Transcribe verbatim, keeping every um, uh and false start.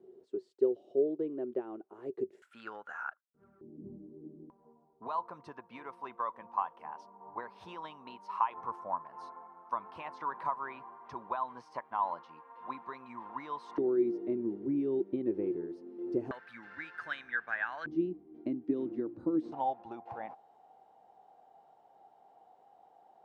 was still holding them down. I could feel that. Welcome to the Beautifully Broken podcast, where healing meets high performance. From cancer recovery to wellness technology, we bring you real stories and real innovators to help you reclaim your biology and build your personal blueprint.